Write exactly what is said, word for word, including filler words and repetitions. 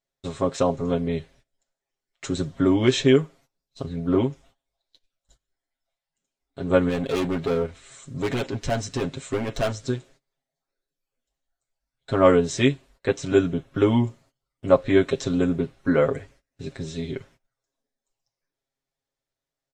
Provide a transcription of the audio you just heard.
So for example, when we choose a bluish here, something blue, and when we enable the vignette intensity and the fring intensity, you can already see it gets a little bit blue, and up here it gets a little bit blurry, as you can see here.